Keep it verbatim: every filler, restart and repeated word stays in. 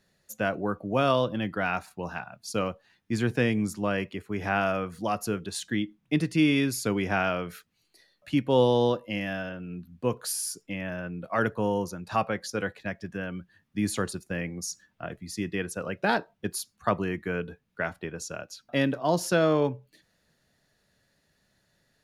that work well in a graph will have. So these are things like if we have lots of discrete entities, so we have people and books and articles and topics that are connected to them, these sorts of things. Uh, if you see a data set like that, it's probably a good graph data set. And also,